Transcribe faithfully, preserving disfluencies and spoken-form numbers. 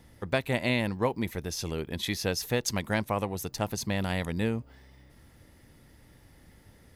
Rebecca Ann wrote me for this salute, and she says, Fitz, my grandfather was the toughest man I ever knew.